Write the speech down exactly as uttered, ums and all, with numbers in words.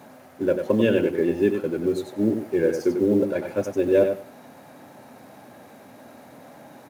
La première est localisée près de Moscou et la seconde à Krasnaïar.